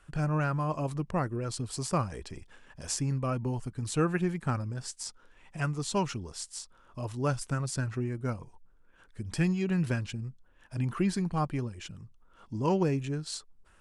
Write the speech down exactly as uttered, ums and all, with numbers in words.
panorama of the progress of society, as seen by both the conservative economists and the socialists of less than a century ago. Continued invention, an increasing population, low wages,